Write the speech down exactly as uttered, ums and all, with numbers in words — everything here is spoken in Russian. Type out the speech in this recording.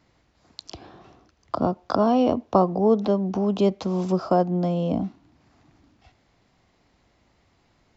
какая погода будет в выходные